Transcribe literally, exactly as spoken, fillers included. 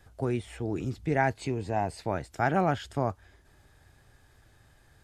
koji su inspiraciju za svoje stvaralaštvo